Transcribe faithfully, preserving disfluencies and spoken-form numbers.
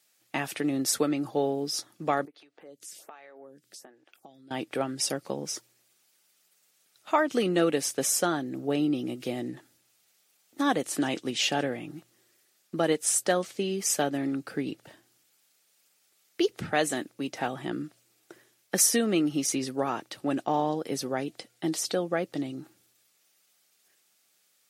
Afternoon swimming holes, barbecue pits, fireworks, and all-night drum circles. Hardly notice the sun waning again. Not its nightly shuddering, but its stealthy southern creep. Be present, we tell him, assuming he sees rot when all is right and still ripening.